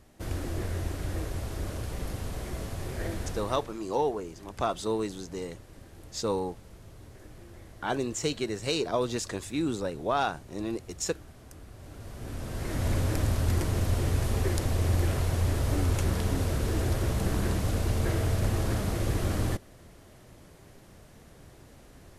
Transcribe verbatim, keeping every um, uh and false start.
Still helping me always. My pops always was there. So I didn't take it as hate. I was just confused, like, why? And then it took...